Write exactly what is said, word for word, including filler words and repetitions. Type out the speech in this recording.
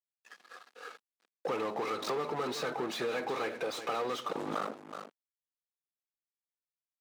Quan el corrector va començar a considerar correctes paraules com